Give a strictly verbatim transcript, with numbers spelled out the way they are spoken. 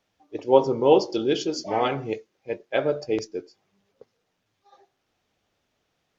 It was the most delicious wine he had ever tasted.